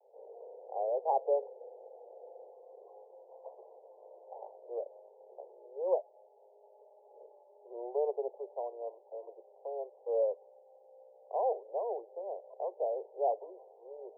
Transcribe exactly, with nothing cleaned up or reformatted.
Alright, let's hop in. Knew it. I knew it. A little bit of plutonium, and we can transfer it. Oh, no, we can't. Okay, yeah, we need